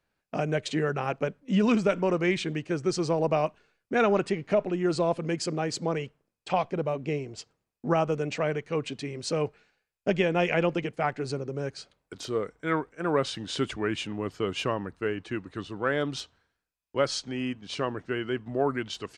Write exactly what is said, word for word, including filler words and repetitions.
uh, next year or not. But you lose that motivation because this is all about, man, I want to take a couple of years off and make some nice money talking about games rather than trying to coach a team. So, again, I, I don't think it factors into the mix. It's an inter- interesting situation with uh, Sean McVay, too, because the Rams, Wes Snead and Sean McVay, they've mortgaged a